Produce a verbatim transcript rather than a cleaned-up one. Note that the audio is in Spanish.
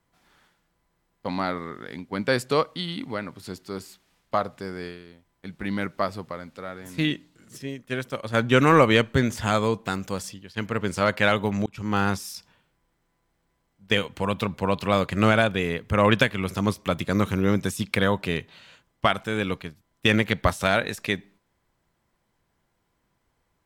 tomar en cuenta esto. Y bueno, pues esto es parte de el primer paso para entrar en... Sí, sí, tienes todo. O sea, yo no lo había pensado tanto así. Yo siempre pensaba que era algo mucho más... De, por otro, por otro lado, que no era de... Pero ahorita que lo estamos platicando, genuinamente sí creo que parte de lo que tiene que pasar es que